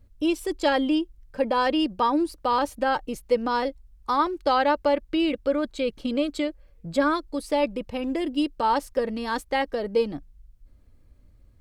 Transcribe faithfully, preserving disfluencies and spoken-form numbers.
इस चाल्ली, खढारी बाउंस पास दा इस्तेमाल आमतौरा पर भीड़ भरोचे खिनें च जां कुसै डिफेंडर गी पास करने आस्तै करदे न।